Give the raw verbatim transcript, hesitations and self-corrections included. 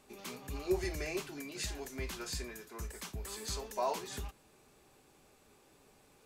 um movimento, o início do movimento da cena eletrônica que aconteceu em São Paulo. Isso